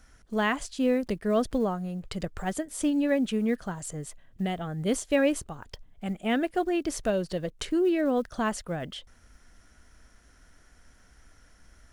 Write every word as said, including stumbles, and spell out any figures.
Last year, the girls belonging to the present senior and junior classes met on this very spot and amicably disposed of a two-year-old class grudge.